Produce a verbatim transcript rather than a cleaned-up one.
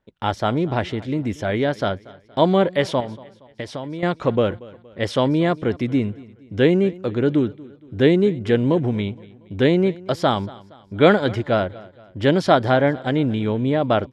आसामी भाशेंतलीं दिसाळीं आसात, अमर असॉम, असॉमिया खबर, असॉमिया प्रतिदिन, दैनिक अग्रदूत, दैनिक जन्मभूमि, दैनिक असाम, गण अधिकार, जनसाधारण आनी नियोमिया वार्ता.